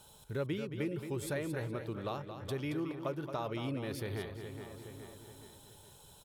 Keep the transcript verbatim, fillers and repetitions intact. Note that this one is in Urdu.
ربیع بن خثیم رحمۃ اللہ جلیل القدر تابعین میں سے ہیں۔